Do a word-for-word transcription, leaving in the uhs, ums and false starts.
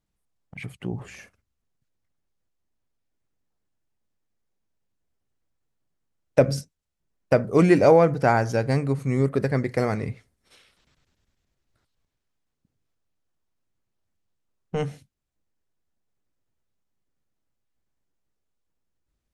ما شفتوش. طب طب قول لي الاول بتاع ذا جانج اوف نيويورك ده كان بيتكلم عن ايه؟ هم.